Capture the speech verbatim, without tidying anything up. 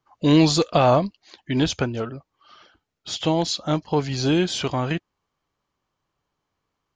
onze A, une espagnole. Stances improvisées sur un rythme.